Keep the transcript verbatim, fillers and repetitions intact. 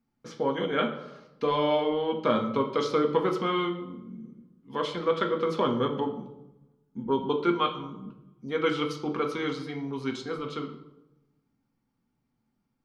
słoniu, nie? To ten, to też sobie powiedzmy właśnie dlaczego ten słoń, bo, bo, bo ty ma, nie dość, że współpracujesz z nim muzycznie, znaczy